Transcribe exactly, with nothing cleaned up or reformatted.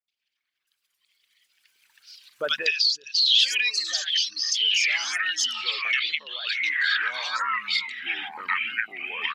But this, this shooting section, this young and people like you, young and people like